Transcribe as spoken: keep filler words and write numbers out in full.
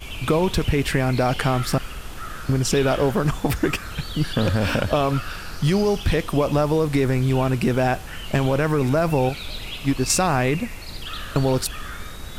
go to patreon dot com. I'm going to say that over and over again. um, you will pick what level of giving you want to give at, and whatever level you decide, and we'll explain